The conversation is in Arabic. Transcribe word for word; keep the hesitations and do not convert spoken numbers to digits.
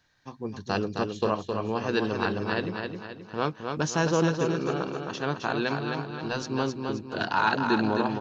كنت اتعلمتها بسرعة، كان واحد اللي معلمها لي. تمام، بس عايز اقول لك ان انا عشان اتعلمها لازم كنت اعدي المراحل